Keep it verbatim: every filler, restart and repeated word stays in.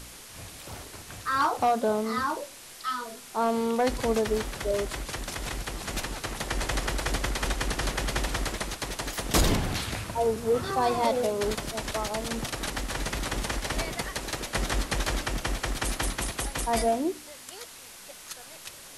Ow. Hold on. Ow. Ow. Um, recorded these days. I wish oh. I had a reset button. Pardon?